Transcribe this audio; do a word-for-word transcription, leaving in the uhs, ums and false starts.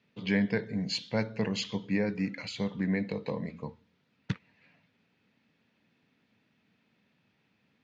Sorgente in spettroscopia di assorbimento atomico.